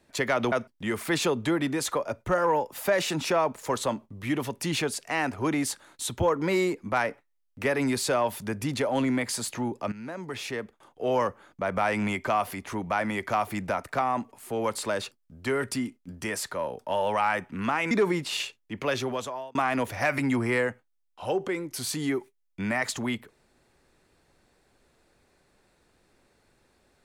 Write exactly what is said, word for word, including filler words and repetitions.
Check out the, the official Dirty Disco apparel fashion shop for some beautiful t-shirts and hoodies. Support me by getting yourself the D J only mixes through a membership or by buying me a coffee through buymeacoffee.com forward slash dirty disco. All right, mine Vidovic, the pleasure was all mine of having you here. Hoping to see you next week.